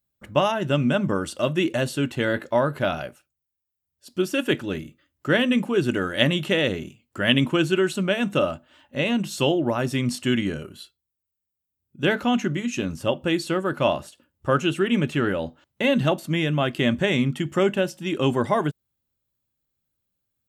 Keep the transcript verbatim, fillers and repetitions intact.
by the members of the Esoteric Archive. Specifically, Grand Inquisitor Annie K, Grand Inquisitor Samantha, and Soul Rising Studios. Their contributions help pay server costs, purchase reading material, and helps me in my campaign to protest the overharvest